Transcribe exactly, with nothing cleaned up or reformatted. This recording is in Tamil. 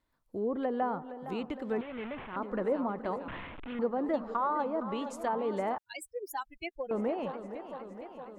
ஊர்லலாம் வீட்டுக்கு வெளியே நின்று சாப்பிடவே மாட்டோம். இங்க வந்து ஹாயா பீச் சாலையில ஐஸ்கிரீம் சாப்பிட்டுட்டே போறோமே.